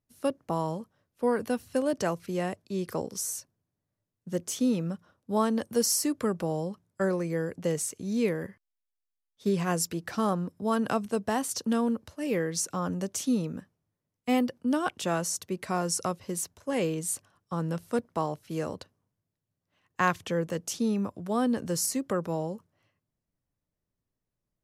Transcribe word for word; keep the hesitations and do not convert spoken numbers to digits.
football for the Philadelphia Eagles. The team won the Super Bowl earlier this year. He has become one of the best-known players on the team, and not just because of his plays on the football field. After the team won the Super Bowl,